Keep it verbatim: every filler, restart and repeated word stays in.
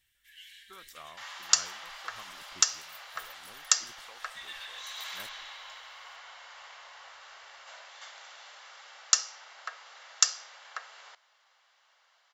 Birds are, while not so humble a pigeon, our most inexhaustible source of nectar.